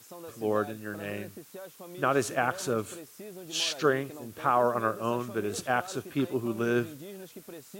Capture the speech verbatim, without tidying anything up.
Lord, in your name, not as acts of strength and power on our own, but as acts of people who live